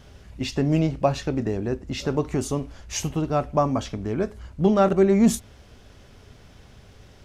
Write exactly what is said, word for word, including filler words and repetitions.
İşte Münih başka bir devlet. İşte bakıyorsun Stuttgart bambaşka bir devlet. Bunlar böyle yüz